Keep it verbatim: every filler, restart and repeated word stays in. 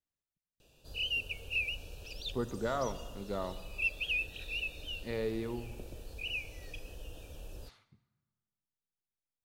Portugal? Legal. É, eu